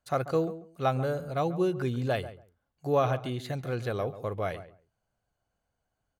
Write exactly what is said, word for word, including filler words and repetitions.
सारखौ लांनो रावबो गैयिलाय गुवाहाटी सेन्ट्रेल जेलआव हरबाय।